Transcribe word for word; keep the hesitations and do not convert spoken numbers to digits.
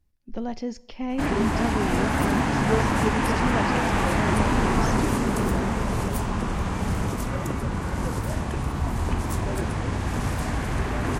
The letters K and W are used two letters.